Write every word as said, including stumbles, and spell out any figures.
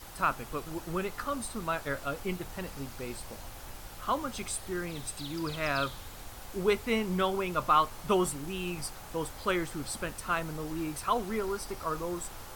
topic, but w when it comes to my uh, independent league baseball, how much experience do you have within knowing about those leagues, those players who have spent time in the leagues? How realistic are those